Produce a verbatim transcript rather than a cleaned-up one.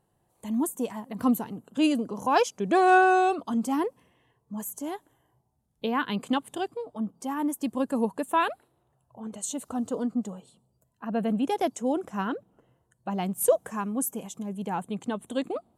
dann musste er, dann kommt so ein riesen Geräusch, und dann musste er einen Knopf drücken und dann ist die Brücke hochgefahren und das Schiff konnte unten durch. Aber wenn wieder der Ton kam, weil ein Zug kam, musste er schnell wieder auf den Knopf drücken